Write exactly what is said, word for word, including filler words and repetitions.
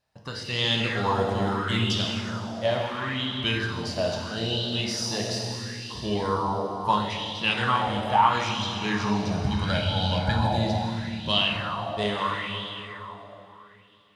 At the stand or your Intel, every business has only six core functions. Now, there might be thousands of visuals and people that roll up into these, but they are